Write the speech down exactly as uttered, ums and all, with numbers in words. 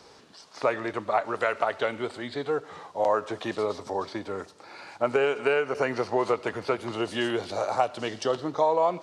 slightly to back, revert back down to a three-seater, or to keep it as a four-seater. And they're, they're the things, I suppose, that the Constituents Review has had to make a judgment call on.